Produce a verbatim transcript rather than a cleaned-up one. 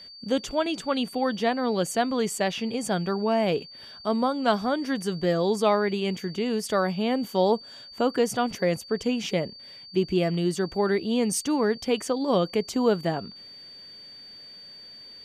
The twenty twenty-four General Assembly session is underway. Among the hundreds of bills already introduced are a handful focused on transportation. V P M News reporter Ian Stewart takes a look at two of them.